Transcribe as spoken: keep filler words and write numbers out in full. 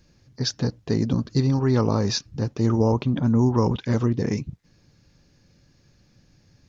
is that they don't even realize that they're walking a new road every day.